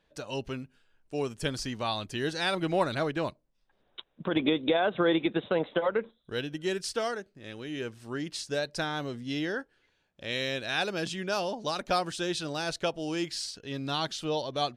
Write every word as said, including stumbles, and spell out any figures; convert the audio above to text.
to open for the Tennessee Volunteers. Adam, good morning. How are we doing? Pretty good, guys. Ready to get this thing started? Ready to get it started. And we have reached that time of year. And, Adam, as you know, a lot of conversation in the last couple of weeks in Knoxville about